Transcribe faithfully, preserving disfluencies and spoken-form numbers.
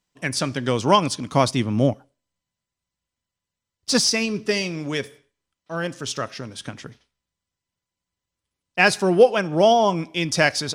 and something goes wrong, it's going to cost even more. It's the same thing with our infrastructure in this country. As for what went wrong in Texas,